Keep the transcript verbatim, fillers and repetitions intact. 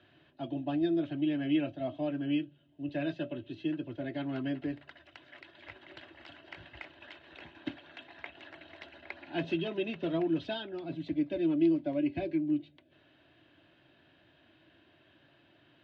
acompañando a la familia Mevir, a los trabajadores de Mevir. Muchas gracias por el presidente por estar acá nuevamente. Al señor ministro Raúl Lozano, a su secretario, mi amigo Tabaré Hackenbuch,